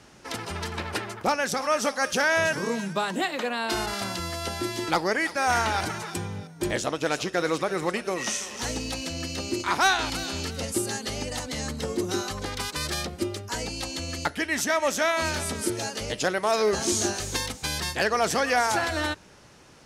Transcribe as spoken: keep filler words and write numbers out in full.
Dale sabroso, Caché. Rumba negra. La güerita. Esta noche la chica de los labios bonitos. Ay, ajá. Esa negra me ha embrujado. Ay, aquí iniciamos ya. Échale Madus. Ya llegó la soya.